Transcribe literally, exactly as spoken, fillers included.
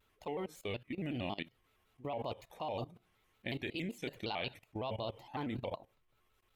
towards the humanoid robot Cog and the insect-like robot Hannibal.